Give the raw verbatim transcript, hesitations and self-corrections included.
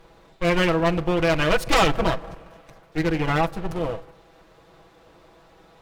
And they're going to run the ball down there. Let's go, come on. We've got to get after the ball.